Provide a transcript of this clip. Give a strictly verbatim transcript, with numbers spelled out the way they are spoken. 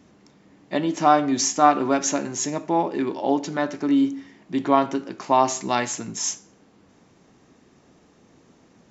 Anytime you start a website in Singapore, it will automatically be granted a class license.